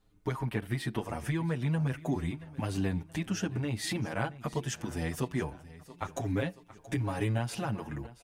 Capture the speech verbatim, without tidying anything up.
που έχουν κερδίσει το βραβείο Μελίνα Μερκούρη μας λένε τι τους εμπνέει σήμερα από τη σπουδαία ηθοποιό. Ακούμε την Μαρίνα Ασλάνογλου.